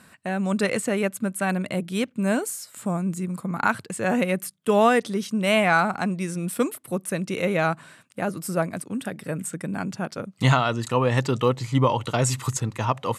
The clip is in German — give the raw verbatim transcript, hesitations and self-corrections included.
Ähm, und er ist ja jetzt mit seinem Ergebnis von sieben Komma acht ist er jetzt deutlich näher an diesen fünf Prozent, die er ja, ja sozusagen als Untergrenze genannt hatte. Ja, also ich glaube, er hätte deutlich lieber auch dreißig Prozent gehabt auf